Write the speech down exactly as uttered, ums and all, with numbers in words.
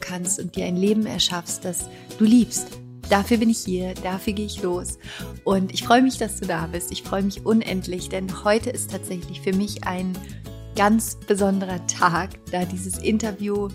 kannst und dir ein Leben erschaffst, das du liebst. Dafür bin ich hier, dafür gehe ich los und ich freue mich, dass du da bist. Ich freue mich unendlich, denn heute ist tatsächlich für mich ein ganz besonderer Tag, da dieses Interview